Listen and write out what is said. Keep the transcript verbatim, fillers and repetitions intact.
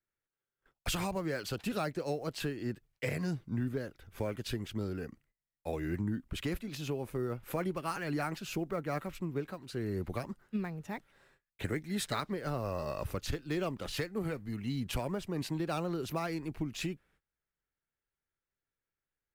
Og så hopper vi altså direkte over til et andet nyvalgt folketingsmedlem. Og jo en ny beskæftigelsesordfører for Liberal Alliance, Sólbjørg Jacobsen. Velkommen til programmet. Mange tak. Kan du ikke lige starte med at fortælle lidt om dig selv? Nu hører vi jo lige Thomas, men sådan lidt anderledes vej ind i politik.